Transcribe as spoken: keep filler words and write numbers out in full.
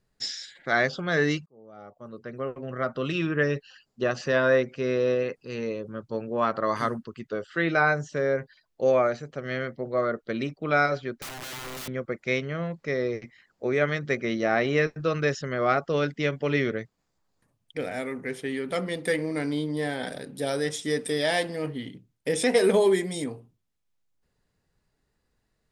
A eso me dedico, a cuando tengo algún rato libre, ya sea de que eh, me pongo a trabajar un poquito de freelancer o a veces también me pongo a ver películas. Yo tengo un niño pequeño que obviamente que ya ahí es donde se me va todo el tiempo libre. Claro que sí, yo también tengo una niña ya de siete años y ese es el hobby mío.